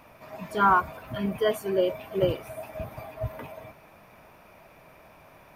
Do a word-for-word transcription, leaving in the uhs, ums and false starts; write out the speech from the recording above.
Dark and desolate place.